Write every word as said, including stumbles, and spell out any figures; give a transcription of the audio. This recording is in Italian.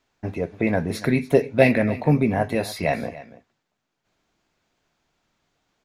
varianti appena descritte vengano combinate assieme.